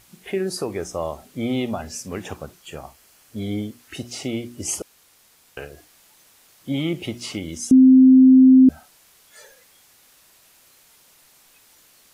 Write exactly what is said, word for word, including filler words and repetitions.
필 속에서 이 말씀을 적었죠. 이 빛이 있어. 이 빛이 있어.